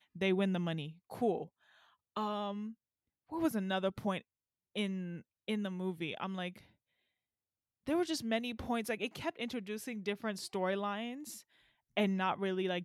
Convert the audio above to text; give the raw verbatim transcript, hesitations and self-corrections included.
They win the money. Cool. Um, what was another point in in the movie? I'm like, there were just many points. Like, it kept introducing different storylines and not really like